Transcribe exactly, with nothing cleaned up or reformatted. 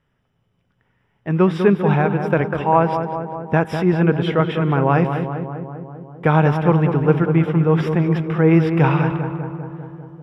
And those sinful habits that had caused that season of destruction in my life, God has totally delivered me from those things. Praise God.